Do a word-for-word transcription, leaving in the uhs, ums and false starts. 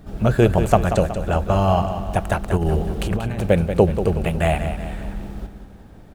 เมื่อคืนผมส่องกระจกแล้วก็จับจับดูคิดว่าน่าจะเป็นตุ่มตุ่มแดงๆ